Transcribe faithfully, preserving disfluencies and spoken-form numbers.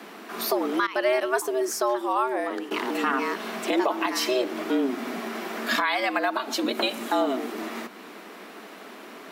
ศูนย์ใหม่ประเด็นว่าจะเป็นโซฮอร์อะไรอย่างเงี้ยเห็นบอกอาชีพขายอะไรมาแล้วบ้างชีวิตนี้เออ